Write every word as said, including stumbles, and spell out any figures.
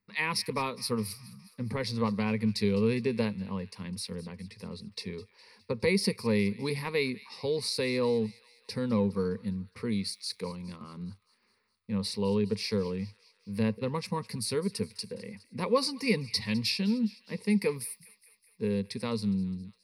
ask about sort of impressions about Vatican Two, although they did that in the L A Times survey back in two thousand two. But basically, we have a wholesale turnover in priests going on, you know, slowly but surely, that they're much more conservative today. That wasn't the intention, I think, of the two thousand